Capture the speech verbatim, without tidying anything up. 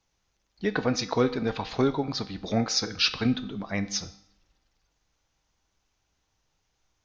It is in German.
Hier gewann sie Gold in der Verfolgung sowie Bronze im Sprint und im Einzel.